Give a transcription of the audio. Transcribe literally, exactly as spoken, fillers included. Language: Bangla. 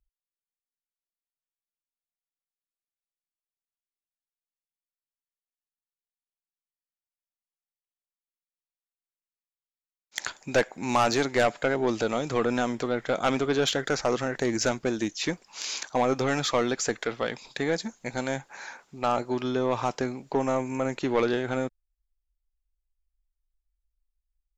দেখ, মাঝের গ্যাপটাকে বলতে নয়, ধরে নে আমি তোকে একটা আমি তোকে জাস্ট একটা সাধারণ একটা এক্সাম্পল দিচ্ছি। আমাদের ধরে নে সল্টলেক সেক্টর ফাইভ, ঠিক আছে, এখানে না গুনলেও হাতে গোনা মানে কি বলা যায়, এখানে